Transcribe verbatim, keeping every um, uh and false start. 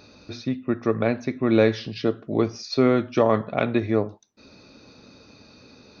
a secret romantic relationship with Sir John Underhill.